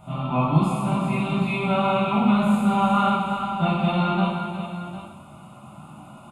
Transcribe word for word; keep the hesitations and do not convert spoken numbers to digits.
وبست الجبال بسا فكانت